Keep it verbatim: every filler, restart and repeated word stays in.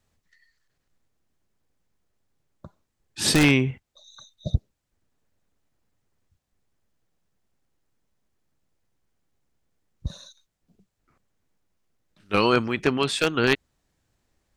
Sim. Não, é muito emocionante.